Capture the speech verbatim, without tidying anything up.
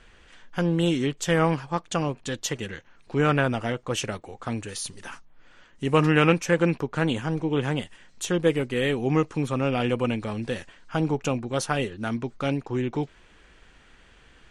한미 일체형 확장 억제 체계를 구현해 나갈 것이라고 강조했습니다. 이번 훈련은 최근 북한이 한국을 향해 칠백여 개의 오물풍선을 날려보낸 가운데 한국 정부가 사 일 남북 간 구일구